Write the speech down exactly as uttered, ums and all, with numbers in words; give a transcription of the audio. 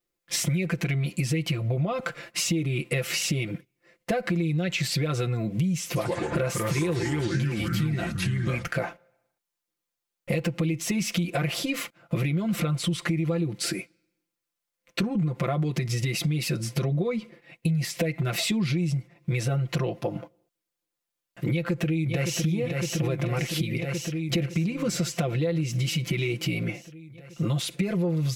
С некоторыми из этих бумаг серии эф семь так или иначе связаны убийства, расстрелы, гильотина и пытка. Это полицейский архив времен Французской революции. Трудно поработать здесь месяц-другой и не стать на всю жизнь мизантропом. Некоторые, некоторые досье некоторые в этом архиве терпеливо составлялись десятилетиями, но с первого взгляда